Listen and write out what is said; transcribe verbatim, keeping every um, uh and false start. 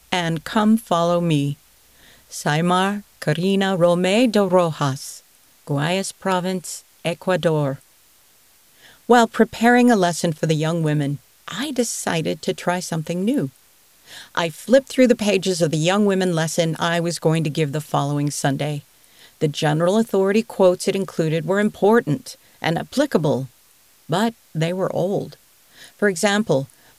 and come follow me. Saimar Karina Romé de Rojas, Guayas Province, Ecuador. While preparing a lesson for the young women, I decided to try something new. I flipped through the pages of the young women lesson I was going to give the following Sunday. The general authority quotes it included were important and applicable, but they were old. For example,